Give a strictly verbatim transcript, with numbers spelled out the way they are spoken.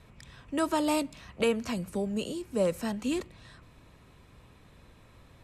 Novaland đem thành phố Mỹ về Phan Thiết.